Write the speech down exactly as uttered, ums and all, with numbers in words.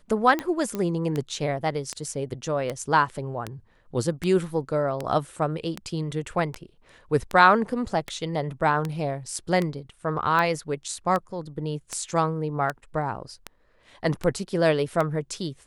The one who was leaning in the chair, that is to say the joyous, laughing one, was a beautiful girl of from eighteen to twenty, with brown complexion and brown hair, splendid, from eyes which sparkled beneath strongly marked brows, and particularly from her teeth,